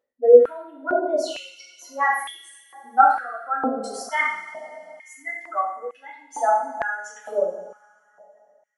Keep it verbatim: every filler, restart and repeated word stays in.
But if only one district, Sviatskis, had not called upon him to stand, Snetkov would let himself be balloted for them.